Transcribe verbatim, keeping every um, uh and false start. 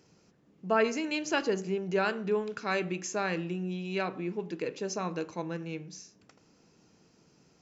by using names such as Lim Denan Denon Cai Bixia and Lim Yi Yong we hope to capture some of the common names